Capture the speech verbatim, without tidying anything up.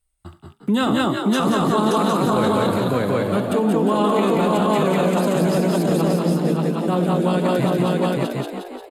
그냥 그냥 그냥 그냥